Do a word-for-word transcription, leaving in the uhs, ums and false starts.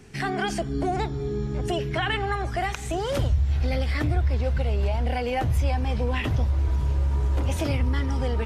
Alejandro se pudo fijar en una mujer así. El Alejandro que yo creía en realidad se llama Eduardo. Es el hermano del